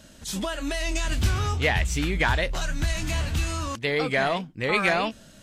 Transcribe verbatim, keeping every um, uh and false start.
So what a man gotta do. Yeah, see, you got it. What a man gotta do. There you okay. go. There you All go. Right.